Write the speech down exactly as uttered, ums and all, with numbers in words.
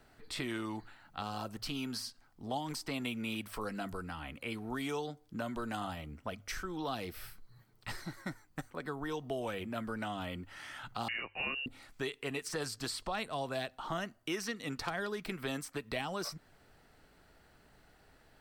to uh, the team's long-standing need for a number nine, a real number nine, like true life, like a real boy number nine. Uh, the, and it says, despite all that, Hunt isn't entirely convinced that Dallas